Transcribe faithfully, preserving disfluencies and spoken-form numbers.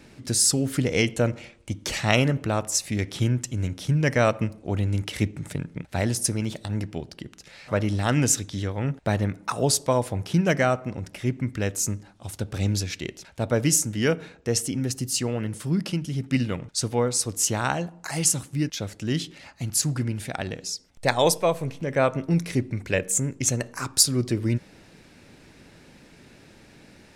dass so viele Eltern, die keinen Platz für ihr Kind in den Kindergarten oder in den Krippen finden, weil es zu wenig Angebot gibt. Weil die Landesregierung bei dem Ausbau von Kindergarten- und Krippenplätzen auf der Bremse steht. Dabei wissen wir, dass die Investition in frühkindliche Bildung sowohl sozial als auch wirtschaftlich ein Zugewinn für alle ist. Der Ausbau von Kindergarten- und Krippenplätzen ist eine absolute Win.